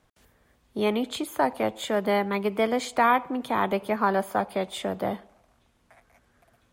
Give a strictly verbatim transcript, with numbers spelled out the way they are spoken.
یعنی چی ساکت شده؟ مگه دلش درد میکرده که حالا ساکت شده؟